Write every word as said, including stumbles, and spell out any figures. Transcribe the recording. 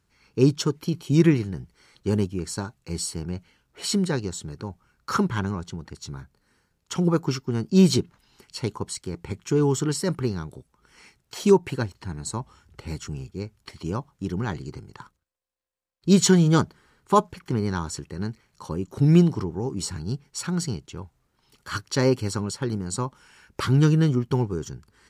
에이치 오 티 D를 잇는 연예기획사 에스엠의 회심작이었음에도 큰 반응을 얻지 못했지만 천구백구십구 년 이 집 차이콥스키의 백조의 호수를 샘플링한 곡 티 오 피가 히트하면서 대중에게 드디어 이름을 알리게 됩니다. 이천이 년 퍼펙트맨이 나왔을 때는 거의 국민 그룹으로 위상이 상승했죠. 각자의 개성을 살리면서 박력 있는 율동을 보여준